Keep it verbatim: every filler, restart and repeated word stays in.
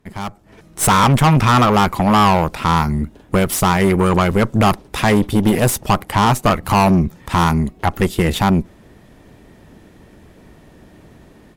นะครับสามช่องทางหลักๆของเราทางเว็บไซต์ ดับเบิลยู ดับเบิลยู ดับเบิลยู ดอท ไทย พี บี เอส พอดแคสต์ ดอท คอม ทางแอปพลิเคชัน